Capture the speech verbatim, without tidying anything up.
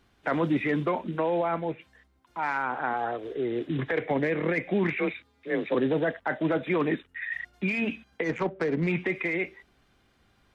Estamos diciendo no vamos a, a eh, interponer recursos eh, sobre esas acusaciones, y eso permite que